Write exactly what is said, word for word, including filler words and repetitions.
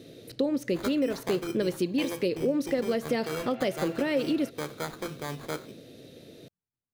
В Томской, Кемеровской, Новосибирской, Омской областях, Алтайском крае и Республике.